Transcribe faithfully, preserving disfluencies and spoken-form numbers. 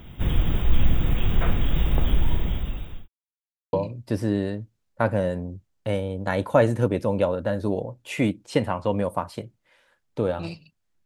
就是他可能诶哪一块是特别重要的，但是我去现场的时候没有发现。对啊，